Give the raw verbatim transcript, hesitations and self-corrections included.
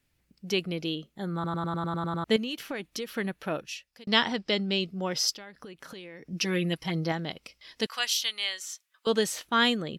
dignity, and la, la, la, la, la, la. The need for a different approach could not have been made more starkly clear during the pandemic. The question is, will this finally